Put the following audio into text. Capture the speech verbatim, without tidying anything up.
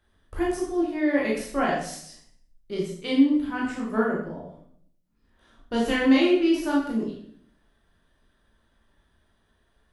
Principle here expressed is incontrovertible, but there may be something